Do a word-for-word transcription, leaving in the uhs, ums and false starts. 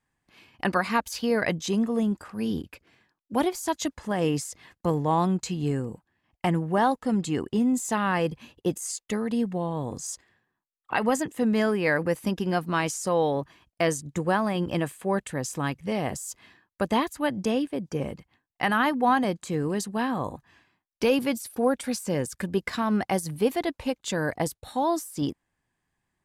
And perhaps hear a jingling creek. What if such a place belonged to you and welcomed you inside its sturdy walls? I wasn't familiar with thinking of my soul as dwelling in a fortress like this, but that's what David did, and I wanted to as well. David's fortresses could become as vivid a picture as Paul's seat